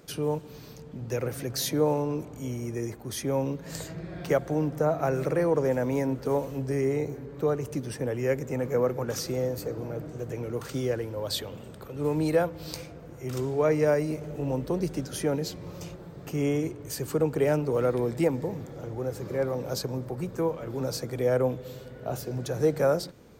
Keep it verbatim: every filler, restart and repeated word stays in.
de reflexión y de discusión que apunta al reordenamiento de toda la institucionalidad que tiene que ver con la ciencia, con la tecnología, la innovación. Cuando uno mira, en Uruguay hay un montón de instituciones que se fueron creando a lo largo del tiempo. Algunas se crearon hace muy poquito, algunas se crearon hace muchas décadas.